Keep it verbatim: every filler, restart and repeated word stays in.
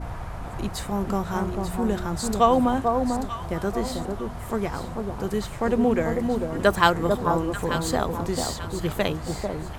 iets van kan gaan iets voelen, gaan stromen. Ja, dat is voor jou. Dat is voor de moeder. Dat houden we gewoon voor onszelf. Het is privé.